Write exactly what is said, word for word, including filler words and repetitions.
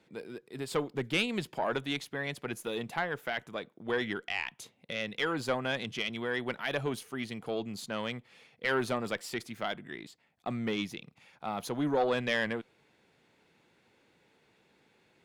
The, the, so the game is part of the experience, but it's the entire fact of like where you're at. And Arizona in January, when Idaho's freezing cold and snowing, Arizona's like sixty-five degrees. Amazing. Uh, so we roll in there, and it